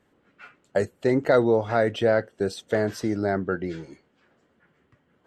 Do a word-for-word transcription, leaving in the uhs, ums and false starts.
I think I will hijack this fancy Lamborghini.